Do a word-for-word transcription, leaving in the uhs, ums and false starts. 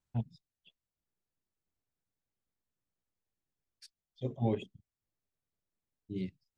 Seu gosto. Isso.